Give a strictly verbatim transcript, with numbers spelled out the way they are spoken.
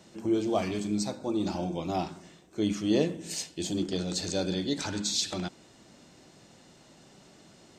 보여주고 알려주는 사건이 나오거나 그 이후에 예수님께서 제자들에게 가르치시거나